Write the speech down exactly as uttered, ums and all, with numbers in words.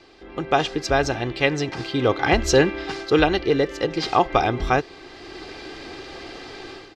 und beispielsweise einen Kensington Keylog einzeln, so landet ihr letztendlich auch bei einem Preis